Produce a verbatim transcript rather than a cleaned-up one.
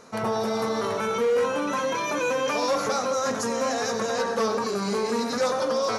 Oh, how much am I